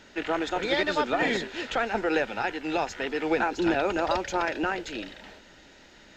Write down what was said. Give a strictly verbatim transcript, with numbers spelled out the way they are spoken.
They promised not to forget his advice. Try number eleven. I didn't lost. Maybe it'll win uh, this time. No, no, I'll try nineteen.